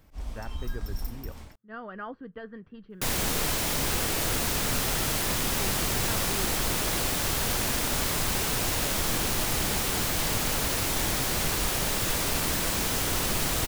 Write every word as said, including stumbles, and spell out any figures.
that big of a deal. No, and also it doesn't teach him